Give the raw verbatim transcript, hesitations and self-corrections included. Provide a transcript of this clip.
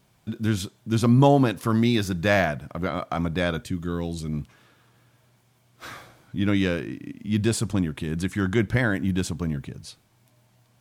there's there's a moment for me as a dad. I've got, I'm a dad of two girls, and you know, you you discipline your kids. If you're a good parent, you discipline your kids.